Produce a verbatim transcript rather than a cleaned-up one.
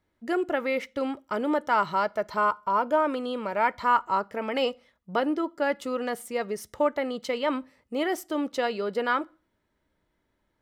दुर्गं प्रवेष्टुम् अनुमताः तथा आगामिनि मराठा आक्रमणे बन्दुकचूर्णस्य विस्फोटनिचयं निरस्तुं च योजनां कृतवन्तः।